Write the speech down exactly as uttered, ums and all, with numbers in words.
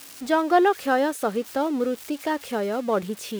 ଜଙ୍ଗଲ କ୍ଷୟ ସହିତ ମୃତ୍ତିକା କ୍ଷୟ ବଢ଼ିଛି ।